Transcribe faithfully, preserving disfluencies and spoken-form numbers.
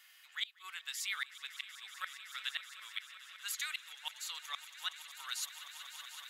rebooted the series with Daniel Craig for the next movie. The studio also dropped plans for a